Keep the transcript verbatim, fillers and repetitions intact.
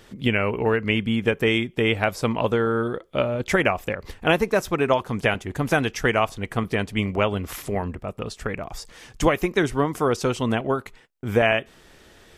you know, or it may be that they, they have some other uh, trade-off there. And I think that's what it all comes down to. It comes down to trade-offs, and it comes down to being well-informed about those trade-offs. Do I think there's room for a social network that